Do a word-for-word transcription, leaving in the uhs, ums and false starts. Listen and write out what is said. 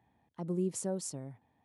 I believe so, sir.